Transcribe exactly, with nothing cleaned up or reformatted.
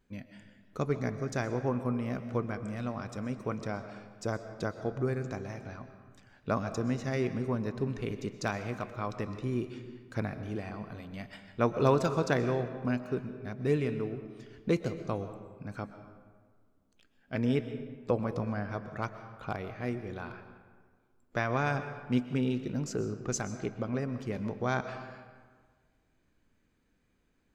เนี่ยก็เป็นการเข้าใจว่าคนคนนี้คนแบบนี้เราอาจจะไม่ควรจะจะจะคบด้วยตั้งแต่แรกแล้วเราอาจจะไม่ใช่ไม่ควรจะทุ่มเทจิตใจให้กับเขาเต็มที่ขนาดนี้แล้วอะไรเงี้ยเราเราจะเข้าใจโลกมากขึ้นนะครับได้เรียนรู้ได้เติบโตนะครับอันนี้ตรงไปตรงมาครับรักใครให้เวลาแปลว่ามีมีหนังสือภาษาอังกฤษบางเล่มเขียนบอกว่า